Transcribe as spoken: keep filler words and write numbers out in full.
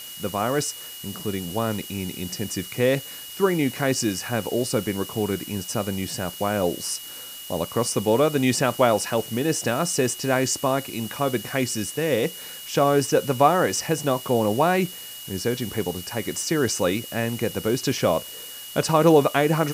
the virus, including one in intensive care. Three new cases have also been recorded in southern New South Wales. While across the border, the New South Wales Health Minister says today's spike in COVID cases there shows that the virus has not gone away and is urging people to take it seriously and get the booster shot. A total of eight hundred